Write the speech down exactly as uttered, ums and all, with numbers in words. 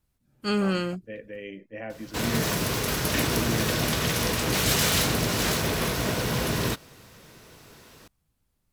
Mm-hmm. Um, they, they they have these weird, weird